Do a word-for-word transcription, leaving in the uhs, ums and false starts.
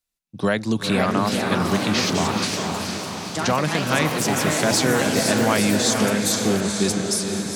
Greg Lukianoff, and Ricky Schlott. Jonathan Haidt is a professor at the N Y U Stern School of Business.